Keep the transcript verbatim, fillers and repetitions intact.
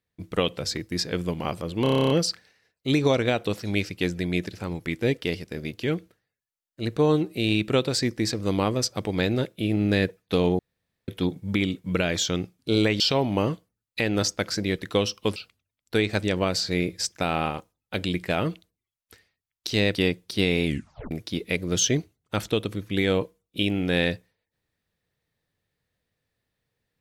πρόταση της εβδομάδας μας. Λίγο αργά το θυμήθηκες, Δημήτρη, θα μου πείτε, και έχετε δίκιο. Λοιπόν, η πρόταση της εβδομάδας από μένα είναι το του Bill Bryson. Λέγει «Σώμα, ένας ταξιδιωτικός οδός». Το είχα διαβάσει στα αγγλικά και, και, και η ελληνική έκδοση. Αυτό το βιβλίο είναι